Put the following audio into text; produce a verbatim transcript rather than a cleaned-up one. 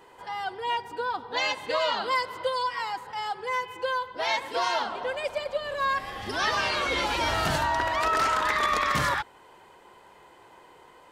Let's go, let's go, let's go S M, let's go, let's go. Indonesia juara. Juara Indonesia.